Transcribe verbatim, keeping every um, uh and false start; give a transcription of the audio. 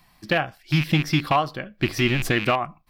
death. He thinks he caused it because he didn't save Dawn.